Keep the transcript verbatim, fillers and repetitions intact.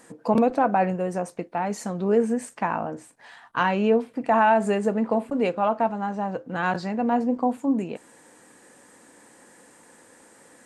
Como eu trabalho em dois hospitais, são duas escalas. Aí eu ficava, às vezes eu me confundia, colocava na, ja- na agenda, mas me confundia.